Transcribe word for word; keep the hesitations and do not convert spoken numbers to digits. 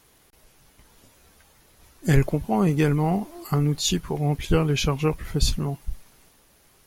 Elle comprend également un outil pour remplir les chargeurs plus facilement.